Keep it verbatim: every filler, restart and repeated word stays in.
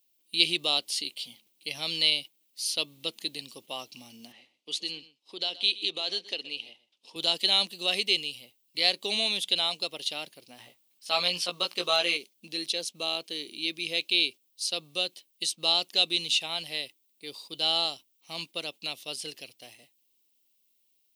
یہی بات سیکھیں کہ ہم نے سبت کے دن کو پاک ماننا ہے، اس دن خدا کی عبادت کرنی ہے، خدا کے نام کی گواہی دینی ہے، غیر قوموں میں اس کے نام کا پرچار کرنا ہے۔ سامعین، سبت کے بارے دلچسپ بات یہ بھی ہے کہ سبت اس بات کا بھی نشان ہے کہ خدا ہم پر اپنا فضل کرتا ہے۔